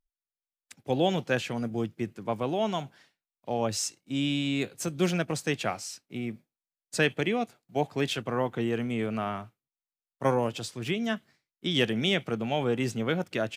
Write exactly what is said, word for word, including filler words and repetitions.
полону, те, що вони будуть під Вавилоном. Ось. І це дуже непростий час. І в цей період Бог кличе пророка Єремію на пророче служіння, і Єремія придумовує різні вигадки, а